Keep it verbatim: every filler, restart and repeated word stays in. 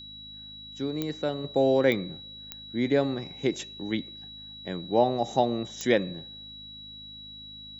Junie Sng Poh Leng, William H Read and Wong Hong Suen